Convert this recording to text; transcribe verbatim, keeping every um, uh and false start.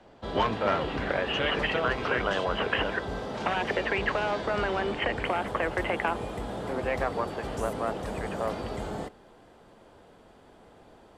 one thousand. Crash sixty-nine, clear nine one six hundred. Alaska three twelve, runway one six, last clear for takeoff. Clear for takeoff, one six, left Alaska three twelve.